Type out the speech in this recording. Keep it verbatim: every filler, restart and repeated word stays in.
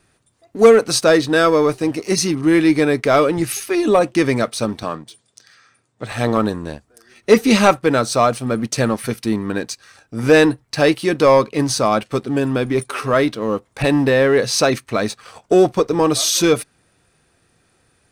we're at the stage now where we're thinking, is he really going to go? And you feel like giving up sometimes. But hang on in there. If you have been outside for maybe ten or fifteen minutes, then take your dog inside, put them in maybe a crate or a penned area, a safe place, or put them on a surface.